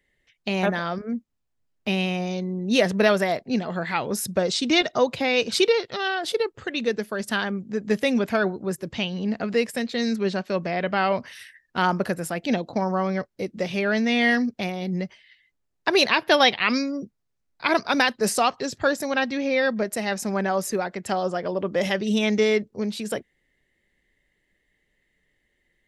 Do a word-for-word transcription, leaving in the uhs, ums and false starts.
And okay. um and yes, but that was at, you know, her house. But she did okay. She did uh she did pretty good the first time. The, the thing with her was the pain of the extensions, which I feel bad about, um because it's like, you know, cornrowing it, the hair in there. And I mean, I feel like I'm I'm not the softest person when I do hair, but to have someone else who I could tell is like a little bit heavy handed when she's like